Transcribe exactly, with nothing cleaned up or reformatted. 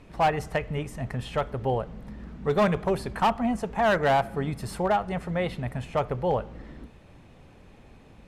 apply these techniques and construct a bullet. We're going to post a comprehensive paragraph for you to sort out the information and construct a bullet.